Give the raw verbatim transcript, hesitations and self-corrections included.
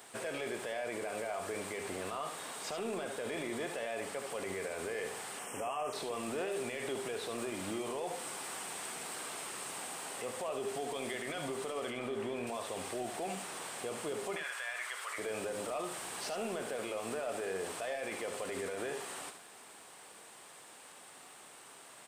மெத்தடில் இது தயாரிக்கிறாங்க அப்படின்னு கேட்டிங்கன்னா சன் மெத்தடில் இது தயாரிக்கப்படுகிறது. கார்ஸ் வந்து நேட்டிவ் பிளேஸ் வந்து யூரோப். எப்போ அது பூக்கும் கேட்டிங்கன்னா பிப்ரவரியிலேருந்து ஜூன் மாதம் பூக்கும். எப்போ எப்படி அது தயாரிக்கப்படுகிறது என்றால் சன் மெத்தடில் வந்து அது தயாரிக்கப்படுகிறது.